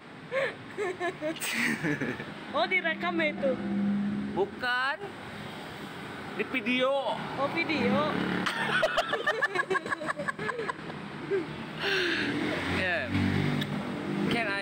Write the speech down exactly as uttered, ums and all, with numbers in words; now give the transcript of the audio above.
Oh, direkam itu? Bukan. Di video. Oh, video. Yeah. Can I